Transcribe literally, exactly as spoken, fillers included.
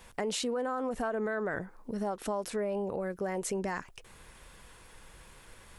and she went on without a murmur, without faltering or glancing back.